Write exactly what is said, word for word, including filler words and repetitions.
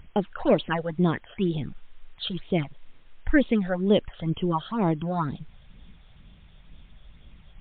"Of course I would not see him," she said, pursing her lips into a hard line.